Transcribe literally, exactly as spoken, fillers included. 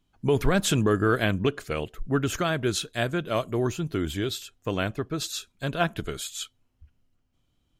Both Ratzenberger and Blichfeldt were described as avid outdoors enthusiasts, philanthropists, and activists.